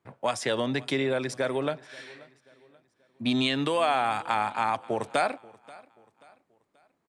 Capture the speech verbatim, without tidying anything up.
o hacia dónde quiere ir Alex Gárgola, viniendo a, a, a aportar